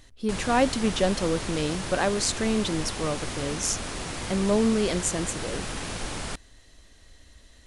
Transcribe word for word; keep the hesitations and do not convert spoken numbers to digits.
He had tried to be gentle with me, but I was strange in this world of his, and lonely and sensitive.